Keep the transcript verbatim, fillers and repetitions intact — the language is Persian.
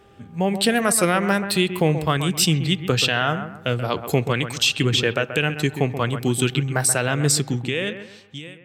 ممکنه مثلا من توی کمپانی تیم لید باشم و کمپانی کوچیکی باشه، بعد برم توی کمپانی بزرگی مثلا مثل گوگل